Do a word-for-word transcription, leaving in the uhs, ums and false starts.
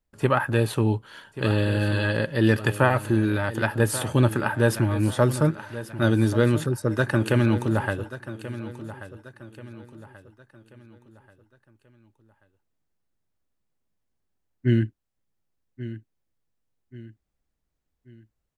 ترتيب أحداثه، آه الارتفاع في, ال- في الأحداث، السخونة في الأحداث مع المسلسل. أنا بالنسبة لي المسلسل ده كان كامل من كل حاجة. مم.